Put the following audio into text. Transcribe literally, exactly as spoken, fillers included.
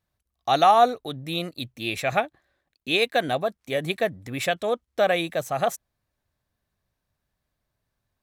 अलाल् उद्दीन् इत्येषः एकनवत्यधिकद्विशतोत्तरैकसहस्र